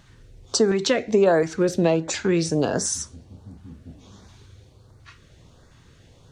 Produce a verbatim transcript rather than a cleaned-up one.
To reject the oath was made treasonous.